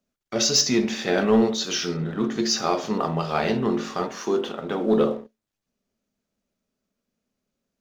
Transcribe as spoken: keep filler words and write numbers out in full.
Was ist die Entfernung zwischen Ludwigshafen am Rhein und Frankfurt an der Oder?